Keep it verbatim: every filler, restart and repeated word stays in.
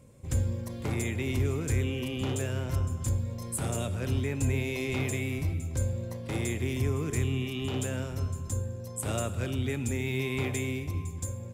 തേടിയോരെല്ലാം സാഫല്യം നേടി, തേടിയോരെല്ലാം സാഫല്യം നേടി.